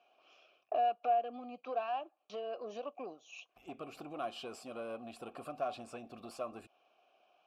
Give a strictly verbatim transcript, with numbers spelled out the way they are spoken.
para monitorar os reclusos. E para os tribunais, senhora Ministra, que vantagens a introdução da